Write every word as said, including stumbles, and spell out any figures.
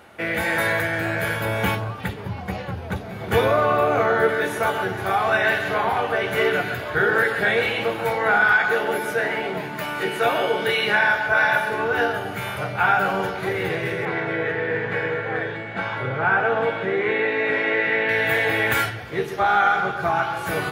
Something college, I'll make it a hurricane before I go insane. It's only half past eleven, but I don't care. But I don't care. It's five o'clock, so